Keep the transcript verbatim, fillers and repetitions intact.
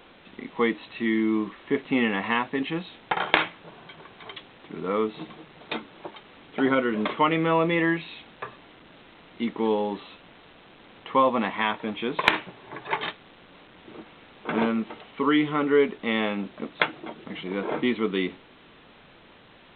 equates to fifteen and a half inches through those. three hundred twenty millimeters equals twelve and a half inches. And then three hundred and oops, actually that, these were the